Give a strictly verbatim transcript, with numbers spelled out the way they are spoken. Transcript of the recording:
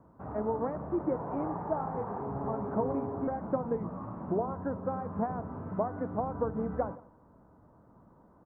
And Werenski gets inside on Cody Streck on the blocker side past Marcus Hogberg. You've got